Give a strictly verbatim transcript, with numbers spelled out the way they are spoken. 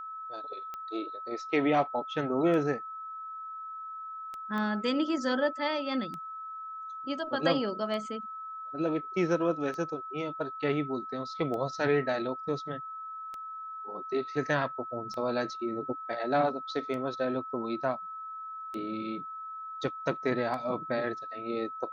अरे ठीक है, तो इसके भी आप ऑप्शन दोगे वैसे? अ, देने की जरूरत है या नहीं, ये तो पता ही मतलब होगा वैसे। मतलब इतनी जरूरत वैसे तो नहीं है, पर क्या ही बोलते हैं, उसके बहुत सारे डायलॉग थे उसमें। वो देख लेते हैं आपको कौन सा वाला चाहिए। देखो पहला सबसे फेमस डायलॉग तो वही था कि जब तक तेरे हा- पैर चलेंगे तब